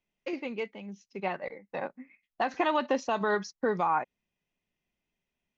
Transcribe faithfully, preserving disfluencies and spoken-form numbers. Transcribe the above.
even get things together. So that's kind of what the suburbs provide.